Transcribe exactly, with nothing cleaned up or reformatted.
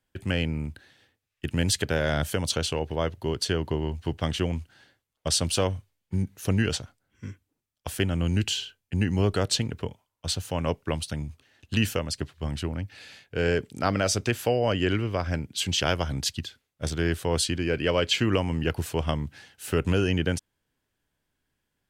med en, et menneske, der er femogtres år på vej på gå, til at gå på pension, og som så fornyer sig hmm. og finder noget nyt, en ny måde at gøre tingene på, og så får en opblomstring lige før man skal på pension. Ikke? Øh, nej, men altså det forår i elleve var han, synes jeg, var han skidt. Altså det er for at sige det. Jeg, jeg var i tvivl om, om jeg kunne få ham ført med ind i den